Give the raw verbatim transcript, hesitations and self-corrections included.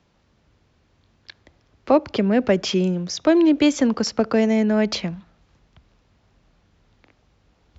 попки мы починим спой мне песенку спокойной ночи